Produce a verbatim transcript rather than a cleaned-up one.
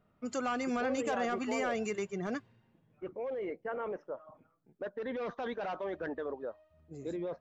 हम तो लाने मना नहीं कर रहे हैं, अभी ले आएंगे लेकिन, है ना। ये कौन है, ये क्या नाम है इसका? मैं तेरी व्यवस्था भी कराता हूँ, एक घंटे में रुक जा, तेरी व्यवस्था